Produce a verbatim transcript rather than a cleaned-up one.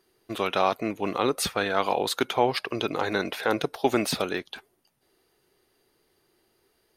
Soldaten wurden alle zwei Jahre ausgetauscht und in eine entfernte Provinz verlegt.